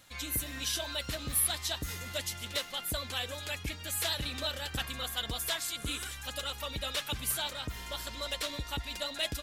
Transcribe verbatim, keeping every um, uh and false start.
Kinsin nishomete musacha Udachiti bepat sambayronga kita sari Mara katima sarva sarshidi Katora famida meka bisara Bakhadma metonum kapida meto